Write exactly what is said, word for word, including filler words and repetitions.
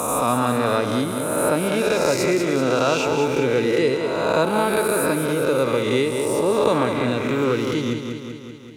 ಸಾಮಾನ್ಯವಾಗಿ ಸಂಗೀತ ಕಚೇರಿಯೊಂದರ ಶ್ರೋತೃಗಳಿಗೆ ಕರ್ನಾಟಕ ಸಂಗೀತದ ಬಗ್ಗೆ ಸ್ವಲ್ಪ ಮಟ್ಟಿನ ತಿಳುವಳಿಕೆ ಇದೆ.